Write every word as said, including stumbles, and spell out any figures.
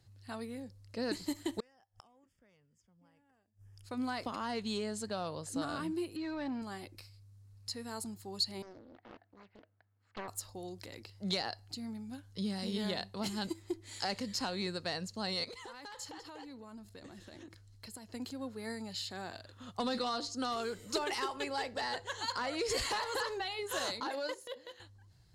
How are you? Good. We're old friends from like yeah. from like five years ago or so. No, I met you in like two thousand fourteen at like a Scott's Hall gig. Yeah. Do you remember? Yeah, yeah. yeah. one hundred I could tell you the band's playing. I can tell you one of them, I think. Because I think you were wearing a shirt. Oh my gosh, no. Don't out me like that. I used to, that was amazing. I was...